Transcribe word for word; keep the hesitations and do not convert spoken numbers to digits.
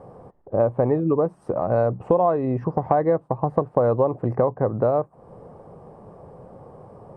آه، فنزلوا بس آه، بسرعة يشوفوا حاجة، فحصل فيضان في الكوكب ده.